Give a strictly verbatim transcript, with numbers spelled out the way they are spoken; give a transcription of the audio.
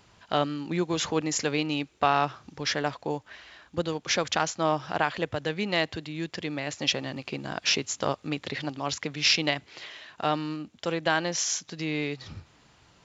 Um, v jugovzhodni Sloveniji pa bo še lahko, bodo še občasno rahle padavine, tudi jutri meje sneženja nekaj na šeststo metrih nadmorske višine. Um, torej danes tudi